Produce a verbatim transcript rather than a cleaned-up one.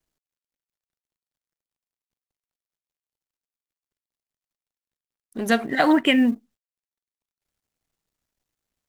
بالظبط. لا ويكند.